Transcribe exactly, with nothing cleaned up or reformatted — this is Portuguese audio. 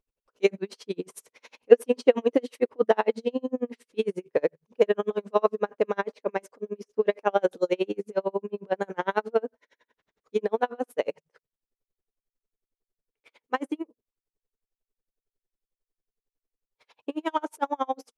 Porque do X, eu sentia muita dificuldade em física, querendo ou não envolve matemática, mas quando mistura aquelas leis eu me embananava e não dava certo. Mas em em relação aos